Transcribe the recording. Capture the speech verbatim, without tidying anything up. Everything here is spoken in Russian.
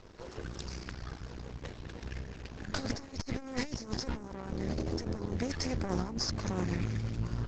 Когда мы тебя увидим, ты в уроне. Это был убитый баланс крови.